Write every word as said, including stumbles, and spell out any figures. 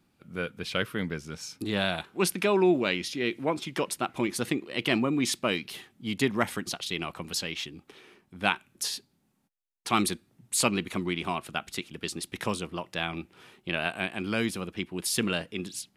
the, the chauffeuring business. Yeah. Was the goal always, you, once you got to that point, because I think, again, when we spoke, you did reference actually in our conversation that times had suddenly become really hard for that particular business because of lockdown, you know, and, and loads of other people with similar in,